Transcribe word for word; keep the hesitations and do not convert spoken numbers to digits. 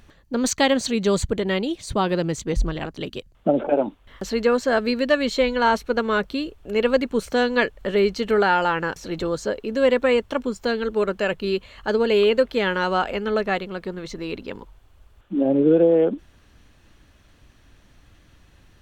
നമസ്കാരം ശ്രീ ജോസ് പുത്തനാനി, സ്വാഗതം S B S മലയാളത്തിലേക്ക്. നമസ്കാരം. ശ്രീ ജോസ്, വിവിധ വിഷയങ്ങൾ ആസ്പദമാക്കി നിരവധി പുസ്തകങ്ങൾ രചിച്ചിട്ടുള്ള ആളാണ് ശ്രീ ജോസ്. ഇതുവരെ ഇപ്പോൾ എത്ര പുസ്തകങ്ങൾ പുറത്തിറക്കി, അതുപോലെ ഏതൊക്കെയാണ് അവ എന്നുള്ള കാര്യങ്ങളൊക്കെ ഒന്ന് വിശദീകരിക്കാമോ? ഞാൻ ഇതുവരെ